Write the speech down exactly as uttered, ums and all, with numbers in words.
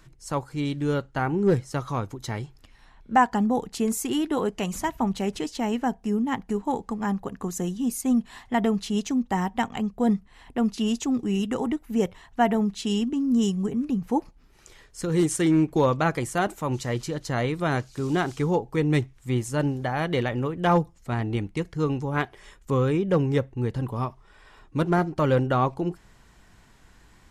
sau khi đưa tám người ra khỏi vụ cháy. Ba cán bộ chiến sĩ đội cảnh sát phòng cháy chữa cháy và cứu nạn cứu hộ công an quận Cầu Giấy hy sinh là đồng chí Trung tá Đặng Anh Quân, đồng chí Trung úy Đỗ Đức Việt và đồng chí binh nhì Nguyễn Đình Phúc. Sự hy sinh của ba cảnh sát phòng cháy chữa cháy và cứu nạn cứu hộ quên mình vì dân đã để lại nỗi đau và niềm tiếc thương vô hạn với đồng nghiệp, người thân của họ. Mất mát to lớn đó cũng